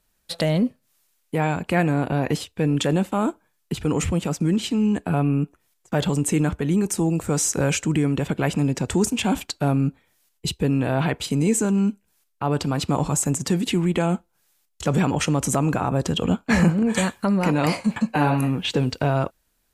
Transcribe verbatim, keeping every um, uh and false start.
Stellen? Ja, gerne. Äh, Ich bin Jennifer. Ich bin ursprünglich aus München, ähm, zweitausendzehn nach Berlin gezogen fürs äh, Studium der vergleichenden Literaturwissenschaft. Ähm, Ich bin äh, halb Chinesin, arbeite manchmal auch als Sensitivity Reader. Ich glaube, wir haben auch schon mal zusammengearbeitet, oder? Mhm, ja, haben wir. Genau, ähm, stimmt. Äh,